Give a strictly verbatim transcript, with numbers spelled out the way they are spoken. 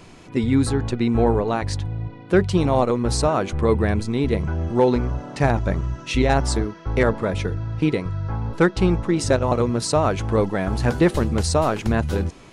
the user to be more relaxed. thirteen auto massage programs: kneading, rolling, tapping, shiatsu, air pressure, heating. thirteen preset auto massage programs have different massage methods.